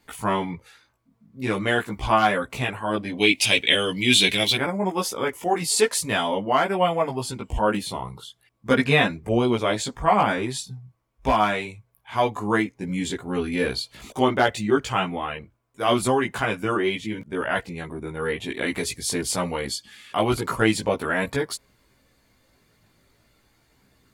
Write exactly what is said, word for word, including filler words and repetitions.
from, you know, American Pie or Can't Hardly Wait type era music. And I was like, I don't want to listen, like forty-six now. Why do I want to listen to party songs? But again, boy, was I surprised by how great the music really is. Going back to your timeline, I was already kind of their age, even they were acting younger than their age, I guess you could say in some ways. I wasn't crazy about their antics.